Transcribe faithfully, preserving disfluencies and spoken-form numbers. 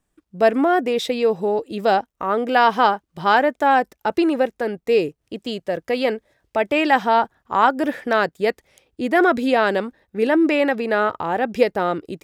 Burma देशयोः इव आङ्ग्लाः भारतात् अपि निवर्तन्ते इति तर्कयन्, पटेलः आगृह्णात् यत् इदमभियानं विलम्बेन विना आरभ्यताम् इति।